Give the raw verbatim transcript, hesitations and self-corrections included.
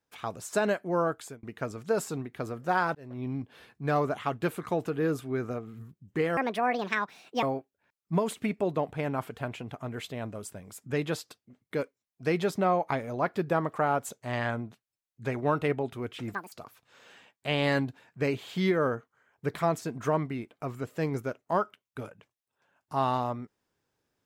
how the Senate works and because of this and because of that. And you know that how difficult it is with a bare majority and how, you know, most people don't pay enough attention to understand those things. They just go, they just know I elected Democrats and they weren't able to achieve all this stuff. And they hear the constant drumbeat of the things that aren't good. Um,